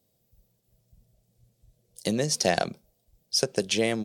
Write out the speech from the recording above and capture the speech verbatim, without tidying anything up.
In this tab, set the jam